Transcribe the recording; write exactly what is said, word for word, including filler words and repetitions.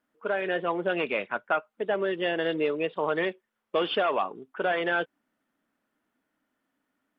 우크라이나 정상에게 각각 회담을 제안하는 내용의 서한을 러시아와 우크라이나